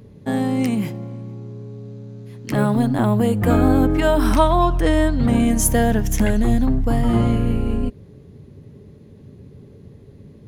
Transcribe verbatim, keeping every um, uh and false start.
Now when I wake up, you're holding me instead of turning away.